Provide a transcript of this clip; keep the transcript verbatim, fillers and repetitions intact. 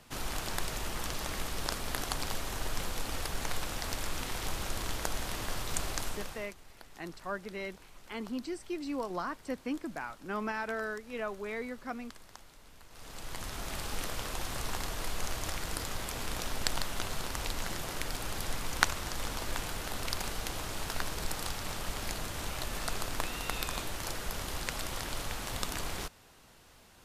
Specific and targeted, and he just gives you a lot to think about, no matter, you know, where you're coming from.